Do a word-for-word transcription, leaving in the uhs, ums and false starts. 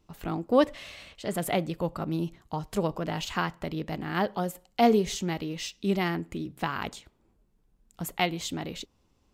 a frankót, és ez az egyik ok, ami a trollkodás hátterében áll, az elismerés iránti vágy. Az elismerés.